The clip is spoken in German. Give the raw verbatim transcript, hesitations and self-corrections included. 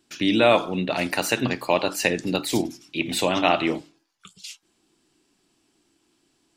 Spieler und ein Kassettenrekorder zählten dazu, ebenso ein Radio.